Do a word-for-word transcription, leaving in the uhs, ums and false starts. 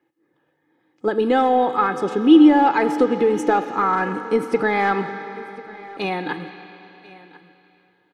Let me know on social media. I'll still be doing stuff on Instagram and on